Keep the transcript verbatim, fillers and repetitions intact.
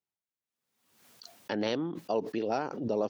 Anem al Pilar de la